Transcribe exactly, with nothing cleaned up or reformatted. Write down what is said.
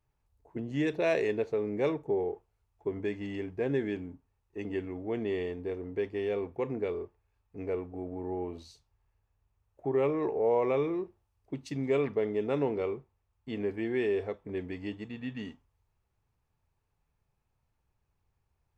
ko jiyata e natal ngal ko ko mbegiyel danewel e ngel woni e nder mbegeyal godngal ngal googu rose kural olal kuccingal bange nanongal ina riwe hakkunde mbegeji ɗiɗi ɗi